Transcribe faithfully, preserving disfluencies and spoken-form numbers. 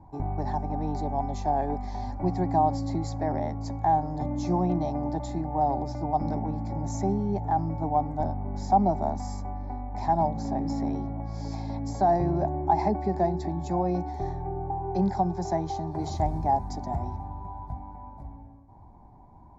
with having a medium on the show with regards to spirit and joining the two worlds, the one that we can see and the one that some of us can also see. So I hope you're going to enjoy In Conversation with Shane Gadd today.